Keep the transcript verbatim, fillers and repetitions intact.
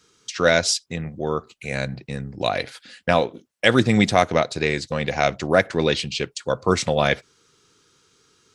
stress in work and in life. Now, everything we talk about today is going to have direct relationship to our personal life.